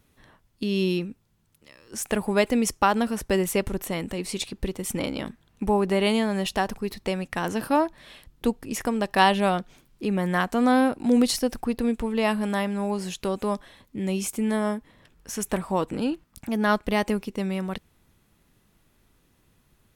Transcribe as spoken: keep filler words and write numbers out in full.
И страховете ми спаднаха с петдесет процента и всички притеснения. Благодарение на нещата, които те ми казаха. Тук искам да кажа имената на момичетата, които ми повлияха най-много, защото наистина са страхотни. Една от приятелките ми е Мартина.